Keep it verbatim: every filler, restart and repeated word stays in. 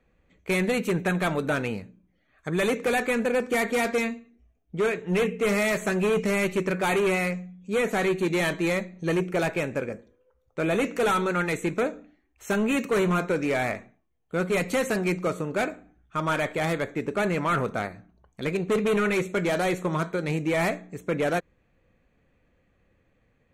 केंद्रीय चिंतन का मुद्दा नहीं है। अब ललित कला के अंतर्गत क्या क्या आते हैं? जो नृत्य है, संगीत है, चित्रकारी है, ये सारी चीजें आती है ललित कला के अंतर्गत। तो ललित कला में उन्होंने सिर्फ संगीत को ही महत्व दिया है, क्योंकि अच्छे संगीत को सुनकर हमारा क्या है, व्यक्तित्व का निर्माण होता है। लेकिन फिर भी इन्होंने इस पर ज्यादा इसको महत्व नहीं दिया है, इस पर ज्यादा